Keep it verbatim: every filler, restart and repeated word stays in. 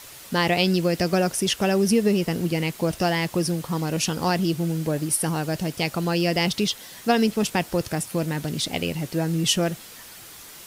Mára ennyi volt a Galaxis Kalauz, jövő héten ugyanekkor találkozunk, hamarosan archívumunkból visszahallgathatják a mai adást is, valamint most már podcast formában is elérhető a műsor.